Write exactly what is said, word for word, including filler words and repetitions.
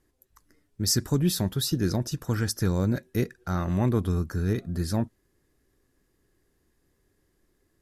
Mais ces produits sont aussi des anti-progestérone et, à un moindre degré, des anti